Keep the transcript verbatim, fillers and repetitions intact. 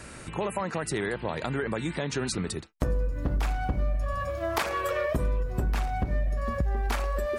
Qualifying criteria apply. Underwritten by U K Insurance Limited.